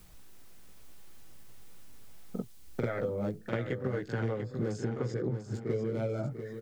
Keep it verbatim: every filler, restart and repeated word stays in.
Claro, hay, hay que aprovechar los, los cinco segundos que dura la,